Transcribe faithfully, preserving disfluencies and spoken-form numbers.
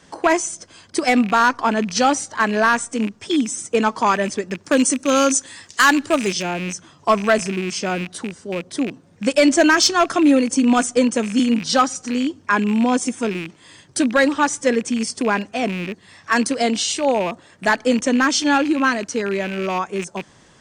quest to embark on a just and lasting peace in accordance with the principles and provisions of Resolution two forty-two. The international community must intervene justly and mercifully to bring hostilities to an end and to ensure that international humanitarian law is upheld.